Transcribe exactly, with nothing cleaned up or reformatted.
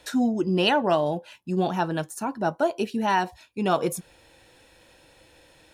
too narrow, you won't have enough to talk about. But if you have, you know, it's